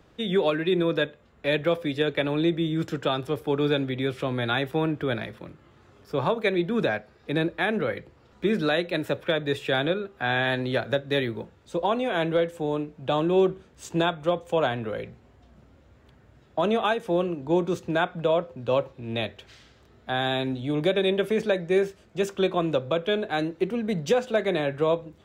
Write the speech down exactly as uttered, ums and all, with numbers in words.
You already know that AirDrop feature can only be used to transfer photos and videos from an iPhone to an iPhone. So how can we do that in an Android? Please like and subscribe this channel, and yeah, that there you go. So on your Android phone, download Snapdrop for Android. On your iPhone, go to snapdot dot net and you'll get an interface like this. Just click on the button and it will be just like an AirDrop.